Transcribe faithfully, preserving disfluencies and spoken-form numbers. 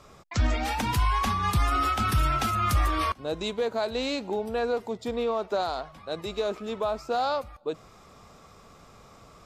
नदी पे खाली घूमने से कुछ नहीं होता, नदी के असली बादशाह